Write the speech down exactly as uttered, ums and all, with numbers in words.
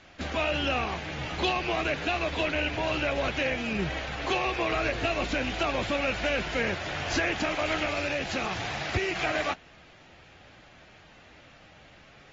Espalda, cómo ha dejado con el molde a Boateng, cómo lo ha dejado sentado sobre el césped, se echa el balón a la derecha, pica de